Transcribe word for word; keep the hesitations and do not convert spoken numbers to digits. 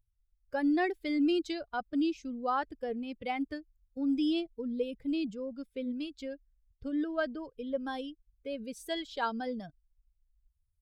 कन्नड़ फिल्में च अपनी शुरुआत करने परैंत्त, उं'दियें उल्लेखनेजोग फिल्में च थुल्लुवाधो इलमाई ते व्हिसल शामल न।